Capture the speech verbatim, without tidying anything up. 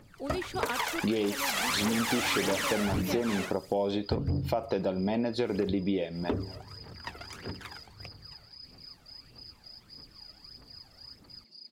Gates smentisce le affermazioni in proposito fatte dal manager dell'I B M.